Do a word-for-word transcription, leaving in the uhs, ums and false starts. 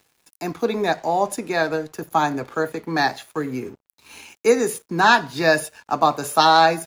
and putting that all together to find the perfect match for you. It is not just about the size